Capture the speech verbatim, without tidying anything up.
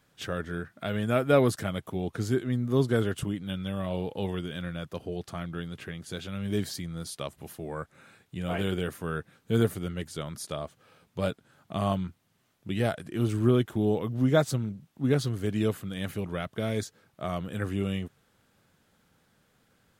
charger. I mean, that that was kind of cool because, I mean, those guys are tweeting and they're all over the internet the whole time during the training session. I mean, they've seen this stuff before. You know, right. they're there for they're there for the mix zone stuff. But, um, but yeah, it was really cool. We got some we got some video from the Anfield Rap guys um, interviewing